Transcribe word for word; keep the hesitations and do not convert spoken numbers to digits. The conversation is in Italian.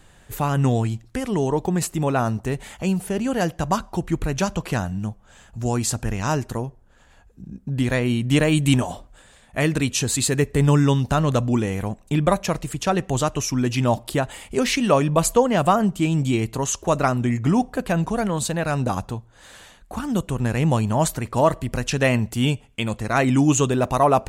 fa a noi, per loro come stimolante, è inferiore al tabacco più pregiato che hanno. Vuoi sapere altro? Direi, direi di no. Eldritch si sedette non lontano da Bulero, il braccio artificiale posato sulle ginocchia, e oscillò il bastone avanti e indietro, squadrando il Gluck che ancora non se n'era andato. Quando torneremo ai nostri corpi precedenti, e noterai l'uso della parola